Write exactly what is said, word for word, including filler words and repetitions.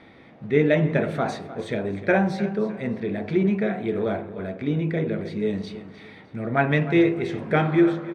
de la interfase, o sea, del tránsito entre la clínica y el hogar, o la clínica y la residencia. Normalmente esos cambios